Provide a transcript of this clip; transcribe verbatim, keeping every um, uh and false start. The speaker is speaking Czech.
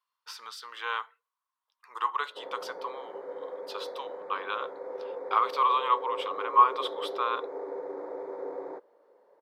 si myslím, že kdo bude chtít, tak si tomu cestu najde. Já bych to rozhodně doporučil, minimálně to zkuste.